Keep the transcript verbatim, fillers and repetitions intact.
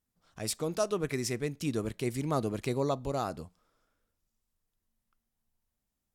Hai scontato perché ti sei pentito, perché hai firmato, perché hai collaborato.